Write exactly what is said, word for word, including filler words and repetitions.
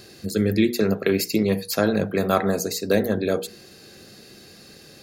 незамедлительно провести неофициальное пленарное заседание для обсуждения